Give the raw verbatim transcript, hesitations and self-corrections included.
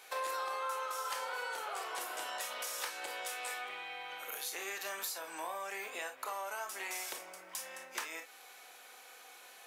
Розійдемося в морі, як кораблі.